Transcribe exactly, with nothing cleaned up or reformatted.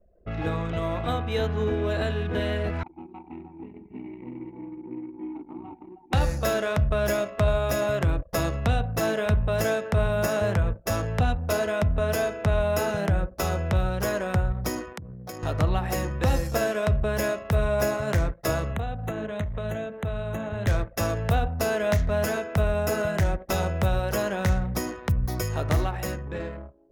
لونه أبيض هو قلبك. هضل أحبك. هضل أحبك.